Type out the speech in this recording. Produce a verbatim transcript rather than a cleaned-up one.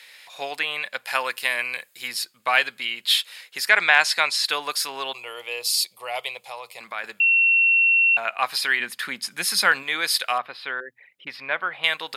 holding a pelican. He's by the beach. He's got a mask on, still looks a little nervous, grabbing the pelican by the beach. Uh, Officer Edith tweets, "This is our newest officer. He's never handled